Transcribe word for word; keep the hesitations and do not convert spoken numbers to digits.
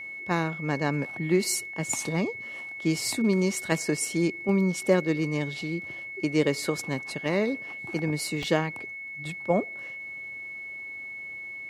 par Mme Luce Asselin, qui est sous-ministre associée au ministère de l'Énergie et des Ressources naturelles, et de M. Jacques Dupont,